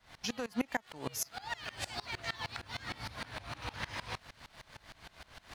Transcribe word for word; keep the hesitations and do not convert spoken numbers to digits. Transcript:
de dois mil e quatorze.